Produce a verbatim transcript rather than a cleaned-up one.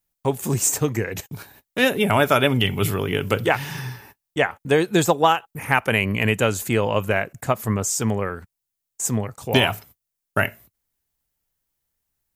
hopefully still good. You know, I thought Endgame was really good, but yeah, yeah, there, there's a lot happening, and it does feel of that cut from a similar, similar cloth. Yeah, right.